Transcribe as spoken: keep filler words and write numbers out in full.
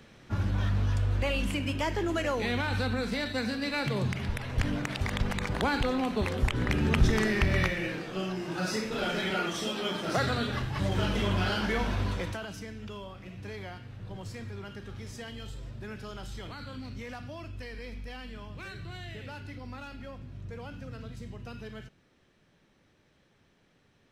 Del sindicato número uno. ¿Qué más, el presidente del sindicato? ¿Cuántos votos? Noche, don Jacinto, la regla a nosotros, como Plástico Marambio, estar haciendo entrega, como siempre, durante estos quince años de nuestra donación. Y el aporte de este año de, de Plástico Marambio, pero antes una noticia importante de nuestra...